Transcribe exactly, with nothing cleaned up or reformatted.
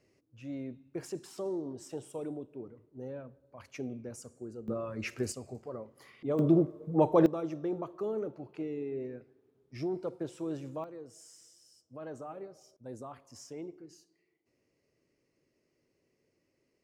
de percepção sensório-motora, né, partindo dessa coisa da expressão corporal. E é uma qualidade bem bacana, porque junta pessoas de várias, várias áreas das artes cênicas,